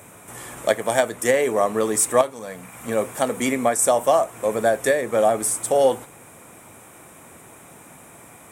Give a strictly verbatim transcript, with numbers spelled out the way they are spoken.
like if I have a day where I'm really struggling, you know, kind of beating myself up over that day, but I was told